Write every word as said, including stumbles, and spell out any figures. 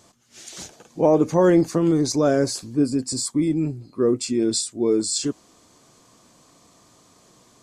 While departing from his last visit to Sweden, Grotius was shipwrecked.